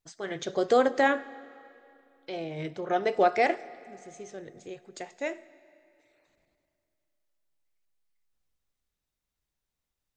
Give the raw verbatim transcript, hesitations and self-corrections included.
Bueno, chocotorta, eh, turrón de cuáquer, no sé si, son- si escuchaste.